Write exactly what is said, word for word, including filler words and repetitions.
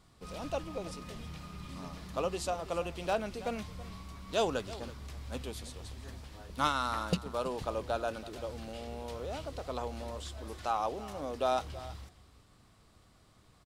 Antar juga ke situ. Nah, kalau bisa kalau dipindah nanti kan jauh lagi kan. Nah itu sesuatu. Nah itu baru kalau Gala nanti udah umur ya katakanlah umur sepuluh tahun udah